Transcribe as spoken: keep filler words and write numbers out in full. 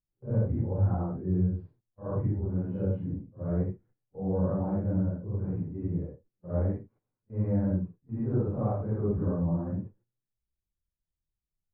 that people have is, are people going to judge me, right? Or am I going to look like an idiot, right? And these are the thoughts that go through our mind.